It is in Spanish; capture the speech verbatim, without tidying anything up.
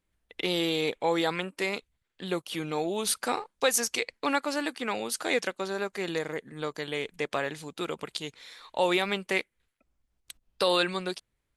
Eh, obviamente lo que uno busca, pues es que una cosa es lo que uno busca y otra cosa es lo que le, re- lo que le depara el futuro, porque obviamente todo el mundo